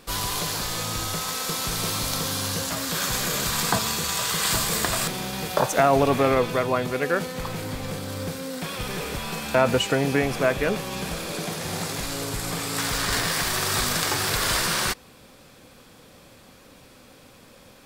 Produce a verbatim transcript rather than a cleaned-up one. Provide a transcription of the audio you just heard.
Let's add a little bit of red wine vinegar. Add the string beans back in.